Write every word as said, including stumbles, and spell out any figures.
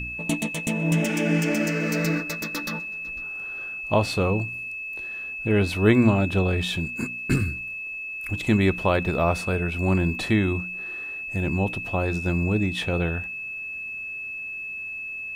Also, there is ring modulation, which can be applied to the oscillators one and two, and it multiplies them with each other